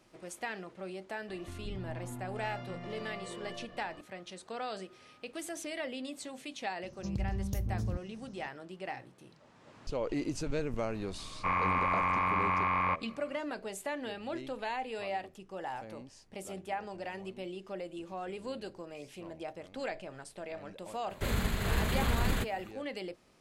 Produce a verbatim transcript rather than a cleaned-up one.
Quest'anno, proiettando il film restaurato Le mani sulla città di Francesco Rosi, e questa sera l'inizio ufficiale con il grande spettacolo hollywoodiano di Gravity. So, it's a very various and articulated... Il programma quest'anno è molto vario e articolato. Presentiamo grandi pellicole di Hollywood, come il film di apertura, che è una storia molto forte. Abbiamo anche alcune delle